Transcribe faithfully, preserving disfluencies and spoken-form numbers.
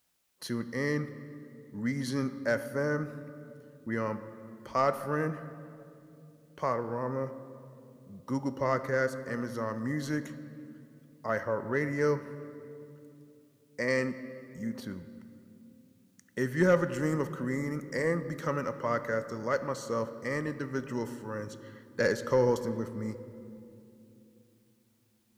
Tune in, Reason F M. We on Podfriend, Podorama, Google Podcasts, Amazon Music, iHeartRadio, and YouTube. If you have a dream of creating and becoming a podcaster like myself and individual friends that is co-hosting with me,